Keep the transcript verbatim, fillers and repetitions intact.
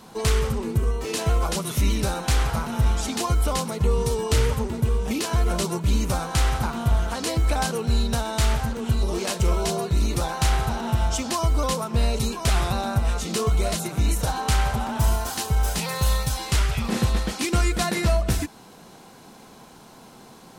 Oh, I want to feel her. She wants all my dough. I no go give her. Her name Carolina. Oh yeah, Joliva. She won't go America. She don't get a visa. You know you got it all.